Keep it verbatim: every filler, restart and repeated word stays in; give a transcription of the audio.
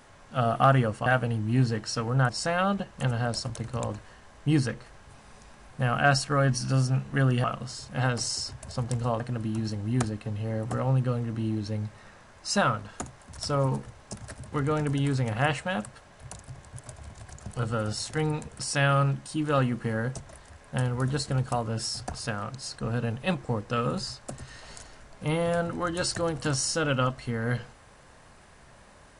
uh, audio file, have any music, so we're not sound, and it has something called music. Now Asteroids doesn't really have files. It has something called, we're going to be using music in here. We're only going to be using sound. So we're going to be using a hash map with a string sound key value pair, and we're just going to call this sounds. Go ahead and import those, and we're just going to set it up here